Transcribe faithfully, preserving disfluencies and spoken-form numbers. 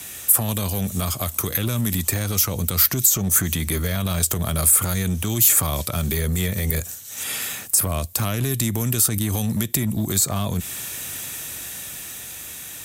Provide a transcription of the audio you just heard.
Forderung nach aktueller militärischer Unterstützung für die Gewährleistung einer freien Durchfahrt an der Meerenge. Zwar teile die Bundesregierung mit den U S A und